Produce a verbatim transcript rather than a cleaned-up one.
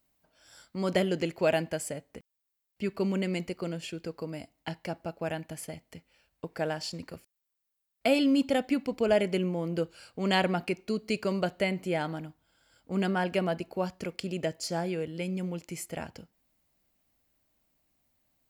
Modello del quarantasette, più comunemente conosciuto come A K quarantasette o Kalashnikov. È il mitra più popolare del mondo, un'arma che tutti i combattenti amano, un'amalgama di quattro chili d'acciaio e legno multistrato.